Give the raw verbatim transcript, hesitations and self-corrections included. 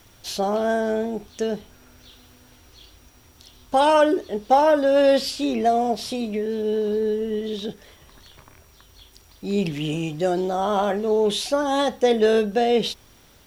Sainte, pâle, pâle silencieuse, il lui donna l'eau sainte et le baisse.